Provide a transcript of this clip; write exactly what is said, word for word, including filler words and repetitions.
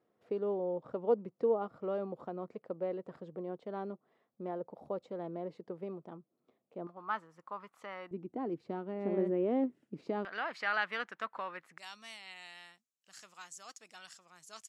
אפילו חברות ביטוח לא היו מוכנות לקבל את החשבוניות שלנו מהלקוחות שלהם, מאלה שטובים אותם. כי אמרו, מה זה? זה קובץ דיגיטלי, אפשר לזייף, אפשר... לא, אפשר להעביר את אותו קובץ גם לחברה הזאת וגם לחברה הזאת,